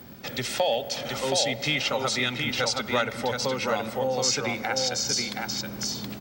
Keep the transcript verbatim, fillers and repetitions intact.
Default, Default O C P shall O C P have the uncontested right of foreclosure on all city assets.